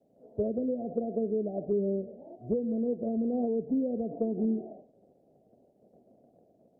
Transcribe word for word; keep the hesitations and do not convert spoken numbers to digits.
पैदल यात्रा करके लाते हैं। जो मनोकामना होती है भक्तों की